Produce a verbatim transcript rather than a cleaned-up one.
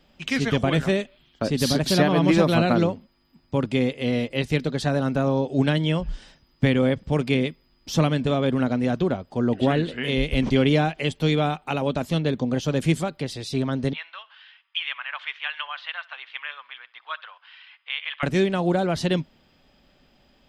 ¿Y qué si se te juega? Parece, si te parece, se, Lama, se vamos a aclararlo, fatal. Porque eh, es cierto que se ha adelantado un año, pero es porque solamente va a haber una candidatura, con lo cual, sí, sí. Eh, en teoría, esto iba a la votación del Congreso de FIFA, que se sigue manteniendo, y de manera oficial no va a ser hasta diciembre de dos mil veinticuatro. Eh, el partido inaugural va a ser en